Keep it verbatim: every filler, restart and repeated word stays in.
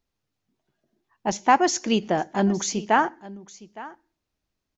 Estava escrita en occità.